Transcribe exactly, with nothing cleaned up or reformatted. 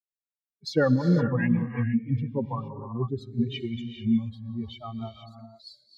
The ceremonial branding is an integral part of the religious initiation in most Vaishnava sects.